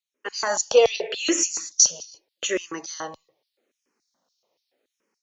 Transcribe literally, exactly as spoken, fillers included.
Has Gary Busey's teeth dream again?